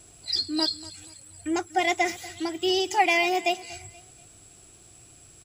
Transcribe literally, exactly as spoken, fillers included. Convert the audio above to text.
मग मग परत मग ती थोड्या वेळ येते.